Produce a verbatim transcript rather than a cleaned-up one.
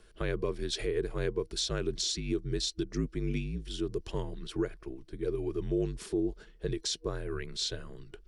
High above his head, high above the silent sea of mist, the drooping leaves of the palms rattled together with a mournful and expiring sound.